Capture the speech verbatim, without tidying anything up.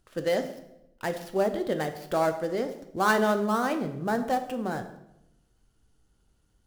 for this. I've sweated and I've starved for this, line on line and month after month.